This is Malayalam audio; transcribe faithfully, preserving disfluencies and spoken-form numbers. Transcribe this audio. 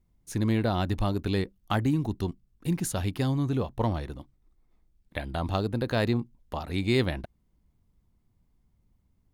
സിനിമയുടെ ആദ്യ ഭാഗത്തിലെ അടിയും കുത്തും എനിക്ക് സഹിക്കാവുന്നതിലും അപ്പുറമായിരുന്നു. രണ്ടാം ഭാഗത്തിന്റെ കാര്യം പറയുകയേ വേണ്ട.